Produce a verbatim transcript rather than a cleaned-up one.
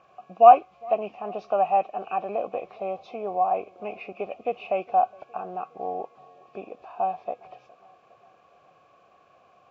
white, then you can just go ahead and add a little bit of clear to your white. Make sure you give it a good shake up, and that will be perfect.